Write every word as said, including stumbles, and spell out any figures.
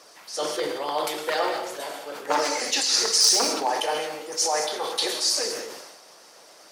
Something wrong, you felt? Is that what it was? Well, it just, it seemed like, I mean, it's like, you know, give us the